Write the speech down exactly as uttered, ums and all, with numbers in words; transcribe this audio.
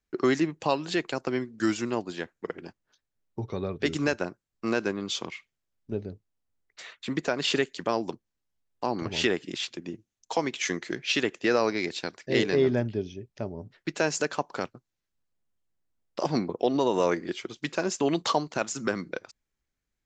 Öyle bir parlayacak ki hatta benim gözünü alacak böyle. O kadar Peki diyorsun. neden? Nedenini sor. Neden? Şimdi bir tane Shrek gibi aldım. Tamam mı? Tamam. Shrek işte diyeyim. Komik çünkü. Shrek diye dalga geçerdik. E Eğlenirdik. eğlendirici. Tamam. Bir tanesi de kapkara. Tamam mı? Onunla da dalga geçiyoruz. Bir tanesi de onun tam tersi bembeyaz.